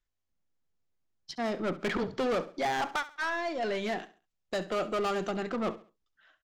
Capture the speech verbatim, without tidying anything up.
ใช่แบบไปทุบตู้แบบอย่าไปอะไรเงี้ยแต่ตัวตัวเราในตอนนั้นก็แบบ